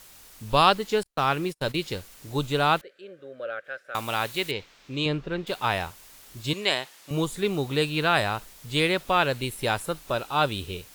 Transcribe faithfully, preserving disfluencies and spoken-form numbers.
बाद इच सतारमीं सदी च गुजरात हिंदू मराठा सामराज्य दे नियंत्रण च आया, जि'न्नै मुस्लिम मुगलें गी र्हाया जेह्‌ड़े भारत दी सियासत पर हावी हे।